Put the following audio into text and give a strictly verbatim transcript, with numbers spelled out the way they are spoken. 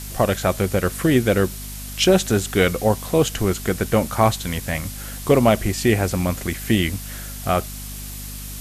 products out there that are free that are just as good or close to as good that don't cost anything. GoToMyPC has a monthly fee. Uh,